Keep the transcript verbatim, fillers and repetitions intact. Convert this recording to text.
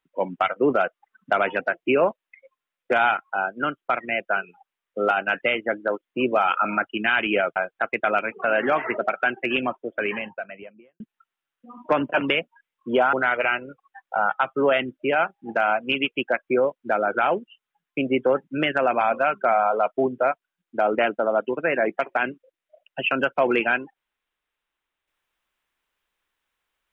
com perdudes de vegetació que eh, no ens permeten la neteja exhaustiva amb maquinària que s'ha fet a la resta de llocs i que, per tant, seguim els procediments de medi ambient, com també hi ha una gran eh, afluència de nidificació de les aus, fins i tot més elevada que la punta del delta de la Tordera. I, per tant, això ens està obligant